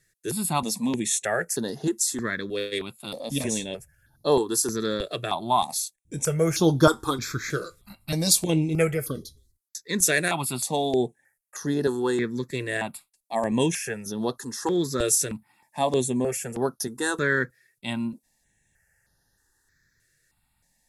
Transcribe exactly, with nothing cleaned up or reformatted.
this is how this movie starts, and it hits you right away with a, a yes. feeling of, oh, this is a, about loss. It's emotional gut punch for sure. And this one, no different. Inside Out was this whole creative way of looking at our emotions and what controls us and how those emotions work together. And